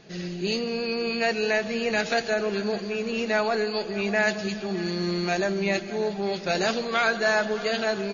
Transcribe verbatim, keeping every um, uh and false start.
إن الذين فتنوا المؤمنين والمؤمنات ثم لم يتوبوا فلهم عذاب جهنم